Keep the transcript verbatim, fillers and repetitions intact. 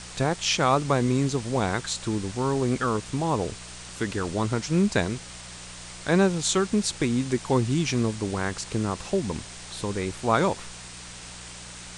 Attach shot by means of wax to the whirling Earth model, figure one hundred ten, and at a certain speed the cohesion of the wax cannot hold them, so they fly off.